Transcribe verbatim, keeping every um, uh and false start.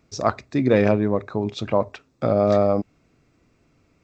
aktig grej hade ju varit coolt såklart. Uh,